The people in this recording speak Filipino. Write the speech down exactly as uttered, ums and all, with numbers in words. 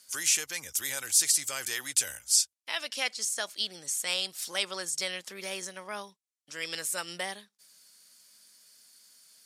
Free shipping and three sixty-five day returns. Ever catch yourself eating the same flavorless dinner three days in a row? Dreaming of something better?